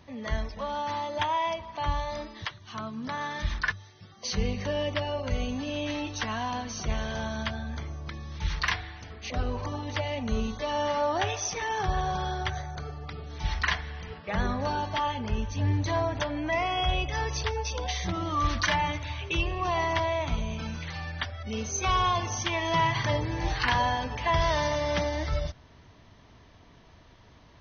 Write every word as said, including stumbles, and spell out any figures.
那我来帮好吗？时刻都为你着想，守护着你的微笑，让我把你紧皱的眉头轻轻舒展，因为你笑起来很好看。